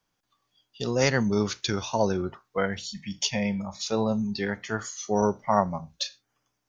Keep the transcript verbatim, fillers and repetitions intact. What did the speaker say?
He later moved to Hollywood where he became a film director for Paramount.